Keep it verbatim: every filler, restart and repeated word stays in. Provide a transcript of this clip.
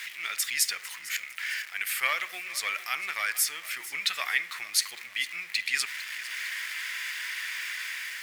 als Riester prüfen. Eine Förderung soll Anreize für untere Einkommensgruppen bieten, die diese